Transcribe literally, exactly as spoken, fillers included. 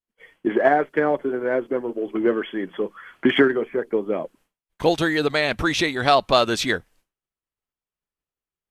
is as talented and as memorable as we've ever seen. So be sure to go check those out. Colter, you're the man. Appreciate your help uh, this year.